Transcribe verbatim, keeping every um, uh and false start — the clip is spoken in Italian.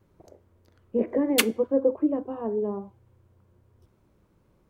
Il cane ha riportato qui la palla.